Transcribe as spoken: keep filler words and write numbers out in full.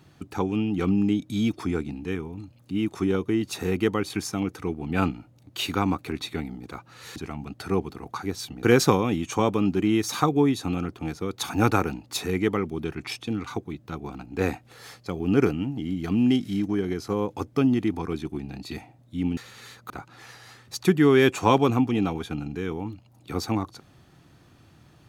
타운 염리 이 구역인데요. 이 구역의 재개발 실상을 들어보면 기가 막힐 지경입니다. 이를 한번 들어보도록 하겠습니다. 그래서 이 조합원들이 사고의 전환을 통해서 전혀 다른 재개발 모델을 추진을 하고 있다고 하는데, 자, 오늘은 이 염리 이 구역에서 어떤 일이 벌어지고 있는지 이 문제. 스튜디오에 조합원 한 분이 나오셨는데요. 여성학자.